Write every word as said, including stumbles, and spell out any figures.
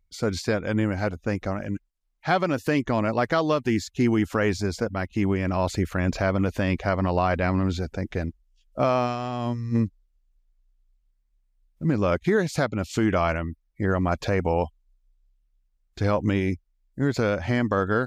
So I just said, I didn't even have to think on it. And having to think on it, like I love these Kiwi phrases that my Kiwi and Aussie friends, having to think, having to lie down. I was thinking, um, let me look. Here's having a food item here on my table to help me. Here's a hamburger.